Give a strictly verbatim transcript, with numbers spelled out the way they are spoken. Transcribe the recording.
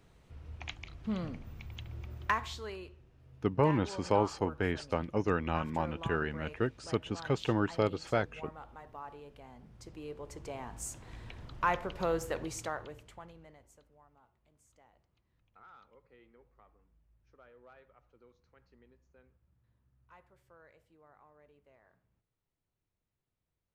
Hmm. Actually, the bonus is also based on other non-monetary metrics, such as customer satisfaction. I need to warm up my body again to be able to dance. I propose that we start with twenty minutes of warm-up instead. Ah, okay, no problem. Should I arrive after those twenty minutes then? I prefer if you are already there.